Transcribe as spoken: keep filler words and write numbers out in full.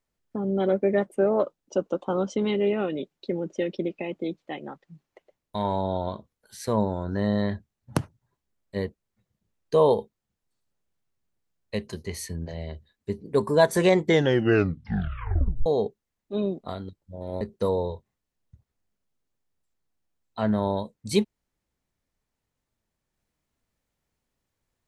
そんなろくがつをちょっと楽しめるように気持ちを切り替えていきたいなと思って。ああ、そうね。えっと、えっとですね。べろくがつ限定のイベントを、うん。あの、えっと、あの、ジ